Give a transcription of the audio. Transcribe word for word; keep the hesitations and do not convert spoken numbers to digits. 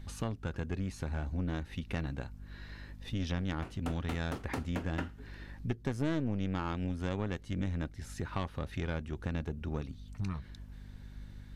واصلت تدريسها هنا في كندا في جامعة مونريال تحديدا، بالتزامن مع مزاولة مهنة الصحافة في راديو كندا الدولي.